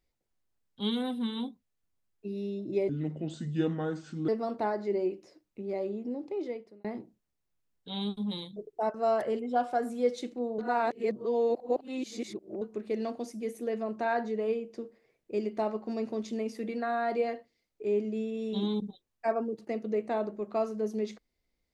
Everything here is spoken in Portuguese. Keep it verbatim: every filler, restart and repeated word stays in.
Uhum. E, e ele Ele não conseguia mais se levantar direito. E aí não tem jeito, né? Uhum. Tava, ele já fazia tipo uma do porque ele não conseguia se levantar direito, ele estava com uma incontinência urinária, ele Uhum. ficava muito tempo deitado por causa das medicações.